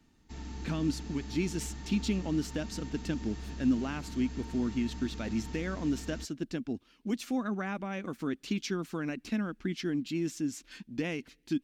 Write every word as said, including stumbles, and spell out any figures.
comes with Jesus teaching on the steps of the temple in the last week before he was crucified. He's there on the steps of the temple, which for a rabbi or for a teacher, for an itinerant preacher in Jesus' day, to,